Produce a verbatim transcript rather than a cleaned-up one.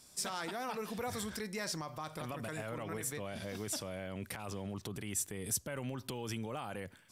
Sai, no, l'ho recuperato su tre D S, ma vattene. Vabbè, però questo è, questo è un caso molto triste, spero molto singolare